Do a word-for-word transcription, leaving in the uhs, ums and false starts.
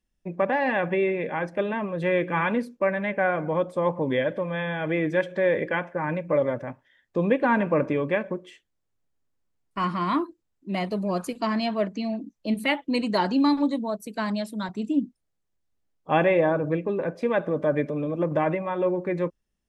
पता है अभी आजकल ना मुझे कहानी पढ़ने का बहुत शौक हो गया है, तो मैं अभी जस्ट एक आध कहानी पढ़ रहा था। तुम भी कहानी पढ़ती हो क्या कुछ? हाँ हाँ। मैं तो बहुत सी कहानियां पढ़ती हूँ। इनफैक्ट मेरी दादी माँ मुझे बहुत सी कहानियां सुनाती थी। अरे यार, बिल्कुल अच्छी बात बता दी तुमने। मतलब दादी माँ लोगों के जो